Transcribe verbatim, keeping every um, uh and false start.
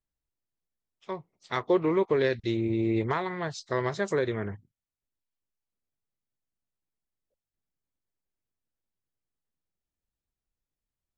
Oh, aku dulu kuliah di Malang, Mas. Kalau Masnya kuliah di mana?